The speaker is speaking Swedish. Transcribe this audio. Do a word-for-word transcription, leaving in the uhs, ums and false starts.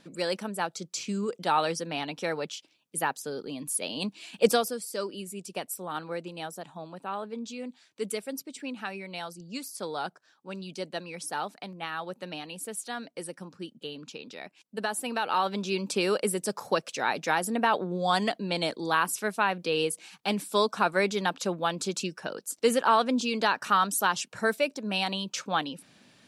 It really comes out to two dollars a manicure, which is absolutely insane. It's also so easy to get salon-worthy nails at home with Olive and June. The difference between how your nails used to look when you did them yourself and now with the Mani system is a complete game changer. The best thing about Olive and June too is it's a quick dry. Dries in about one minute, lasts for five days, and full coverage in up to one to two coats. Visit olive and june dot com slash perfect mani twenty.